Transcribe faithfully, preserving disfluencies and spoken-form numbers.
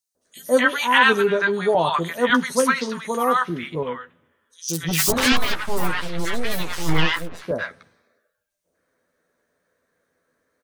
Every avenue that we walk, and every place that we put our feet, Lord, is a very much a step.